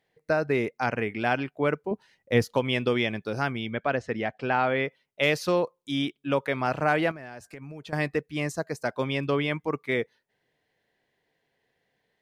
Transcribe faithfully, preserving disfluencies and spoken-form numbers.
de arreglar el cuerpo es comiendo bien. Entonces a mí me parecería clave eso, y lo que más rabia me da es que mucha gente piensa que está comiendo bien porque